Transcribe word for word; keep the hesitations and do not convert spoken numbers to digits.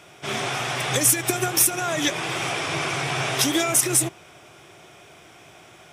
Et c'est Adam Salaï qui vient inscrire son...